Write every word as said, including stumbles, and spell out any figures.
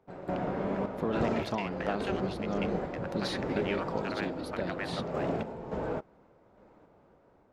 For a long time, Basil was known for the superior quality of his dates.